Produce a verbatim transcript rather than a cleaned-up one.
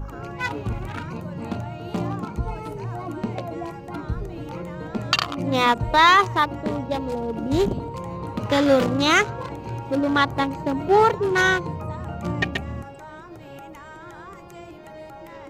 Ternyata satu jam lebih telurnya belum matang sempurna.